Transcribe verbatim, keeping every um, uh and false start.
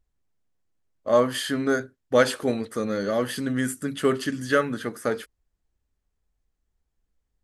Abi şimdi başkomutanı. Abi şimdi Winston Churchill diyeceğim de çok saçma.